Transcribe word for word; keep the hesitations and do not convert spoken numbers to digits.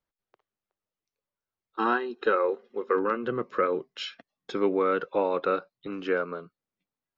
I go with a random approach to the word order in German.